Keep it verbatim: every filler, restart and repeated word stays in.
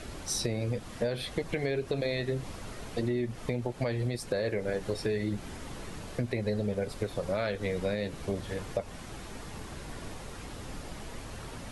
Sim, eu acho que o primeiro também ele, ele tem um pouco mais de mistério, né? Você ir entendendo melhor os personagens, né? Tipo, de, tá